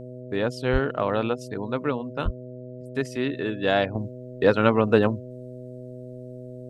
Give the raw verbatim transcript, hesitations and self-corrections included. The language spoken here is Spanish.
Te voy a hacer ahora la segunda pregunta. Este sí, eh, ya es un, voy a hacer una pregunta ya un